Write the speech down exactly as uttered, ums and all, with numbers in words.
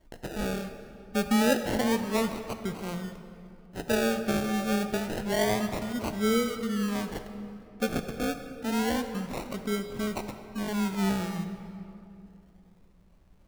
with no child left behind.